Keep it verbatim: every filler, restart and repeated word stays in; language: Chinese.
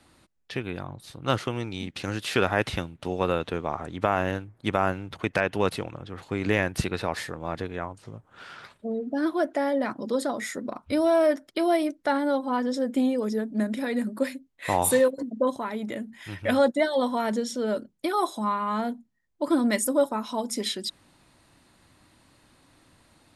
这个样子，那说明你平时去的还挺多的，对吧？一般一般会待多久呢？就是会练几个小时吗？这个样子的。我一般会待两个多小时吧，因为因为一般的话，就是第一，我觉得门票有点贵，所以哦，我想多滑一点。嗯哼，然后第二的话，就是因为滑，我可能每次会滑好几十